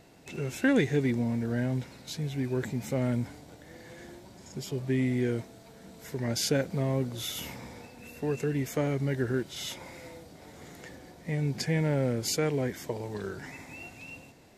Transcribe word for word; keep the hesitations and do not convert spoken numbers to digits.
A fairly heavy wand around. Seems to be working fine. This will be uh, for my Satnog's four thirty-five megahertz antenna satellite follower.